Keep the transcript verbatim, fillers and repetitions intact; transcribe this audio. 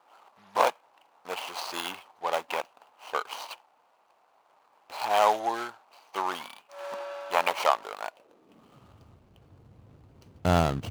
But let's just see what I get first. Power three. Yeah, no shot I'm doing that. Um,